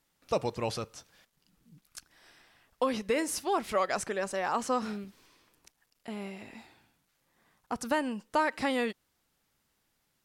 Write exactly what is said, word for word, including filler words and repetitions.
på ett bra sätt? Oj, det är en svår fråga skulle jag säga. Alltså, mm. eh, att vänta kan ju